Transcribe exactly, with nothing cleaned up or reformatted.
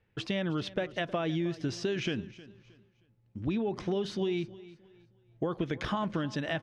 understand and respect F I U's decision. We will closely work with the conference and F